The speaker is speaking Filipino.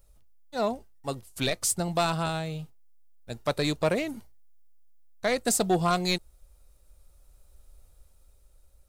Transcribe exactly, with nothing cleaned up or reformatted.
you know, mag-flex ng bahay. Nagpatayo pa rin. Kahit nasa buhangin,